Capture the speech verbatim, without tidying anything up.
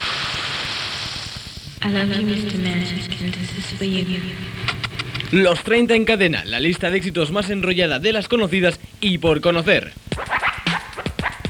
I love you, mister Magic, and this is for you. Los treinta en cadena, la lista de éxitos más enrollada de las conocidas y por conocer.